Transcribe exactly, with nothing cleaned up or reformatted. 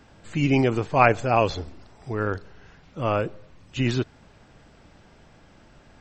feeding of the five thousand, where uh, Jesus